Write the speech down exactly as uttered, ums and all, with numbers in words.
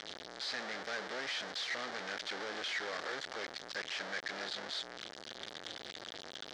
sending vibrations strong enough to register our earthquake detection mechanisms.